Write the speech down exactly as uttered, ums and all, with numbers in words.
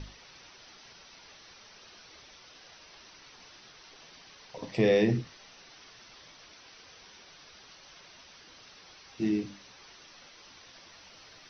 Ok, sì.